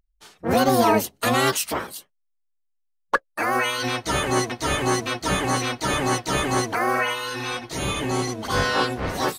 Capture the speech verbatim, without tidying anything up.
Videos and extras.